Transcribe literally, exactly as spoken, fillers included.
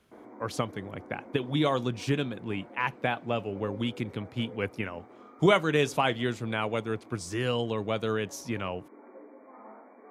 or something like that, that we are legitimately at that level where we can compete with, you know, whoever it is five years from now, whether it's Brazil or whether it's, you know,